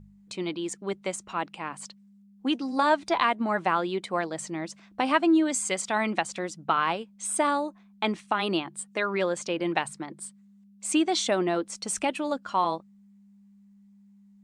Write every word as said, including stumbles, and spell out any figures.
opportunities with this podcast. We'd love to add more value to our listeners by having you assist our investors buy, sell, and finance their real estate investments. See the show notes to schedule a call